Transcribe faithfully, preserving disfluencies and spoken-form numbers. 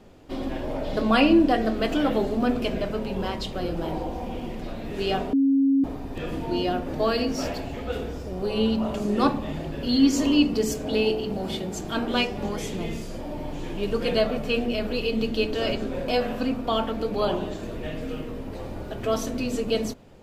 The mind and the mettle of a woman can never be matched by a man. We are, we are poised. We do not easily display emotions, unlike most men. You look at everything, every indicator in every part of the world, atrocities against